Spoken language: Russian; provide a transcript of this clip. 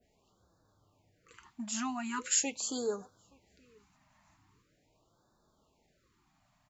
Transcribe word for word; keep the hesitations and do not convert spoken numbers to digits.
джой я пошутил